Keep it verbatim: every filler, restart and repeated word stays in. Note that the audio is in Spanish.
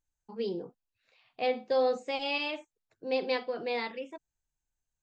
vino. Entonces, me, me, acu- me da risa